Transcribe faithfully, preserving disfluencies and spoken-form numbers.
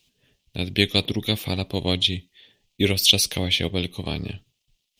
Nadbiegła druga fala powodzi i roztrzaskała się o belkowanie.